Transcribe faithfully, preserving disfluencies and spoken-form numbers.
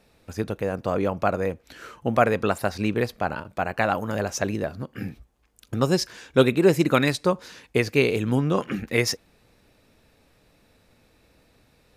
Por cierto, quedan todavía un par de, un par de plazas libres para, para cada una de las salidas, ¿no? Entonces, lo que quiero decir con esto es que el mundo es